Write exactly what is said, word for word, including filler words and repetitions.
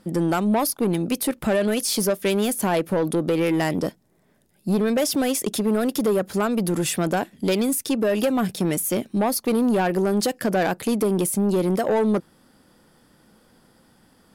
Ardından Moskva'nın bir tür paranoid şizofreniye sahip olduğu belirlendi. yirmi beş Mayıs iki bin on iki'de yapılan bir duruşmada Leninski Bölge Mahkemesi, Moskva'nın yargılanacak kadar akli dengesinin yerinde olmadığını